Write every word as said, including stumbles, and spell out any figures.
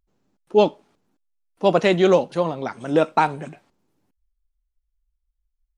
พวกพวกประเทศยุโรปช่วงหลังๆมันเลือกตั้งกัน